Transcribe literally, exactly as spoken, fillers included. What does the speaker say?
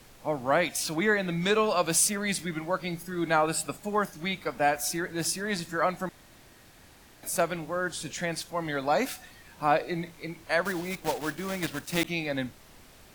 All right, so we are in the middle of a series we've been working through now. This is the fourth week of that ser- this series. If you're unfamiliar, seven words to transform your life. Uh, in, in every week, what we're doing is we're taking an